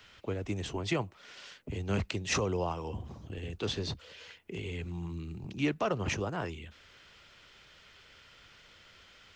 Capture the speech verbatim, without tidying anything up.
escuela tiene subvención, eh, no es que yo lo hago. Eh, entonces, eh, y el paro no ayuda a nadie.